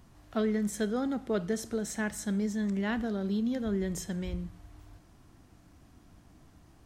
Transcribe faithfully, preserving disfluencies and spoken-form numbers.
El llançador no pot desplaçar-se més enllà de la línia del llançament.